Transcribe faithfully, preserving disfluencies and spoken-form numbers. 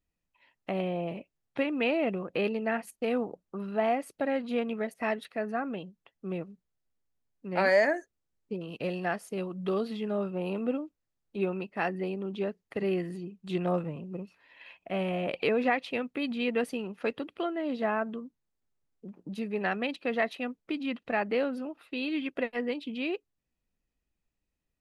É, primeiro, ele nasceu véspera de aniversário de casamento meu, Ah, né? é? Sim, ele nasceu doze de novembro e eu me casei no dia treze de novembro. É, eu já tinha pedido, assim, foi tudo planejado divinamente, que eu já tinha pedido para Deus um filho de presente de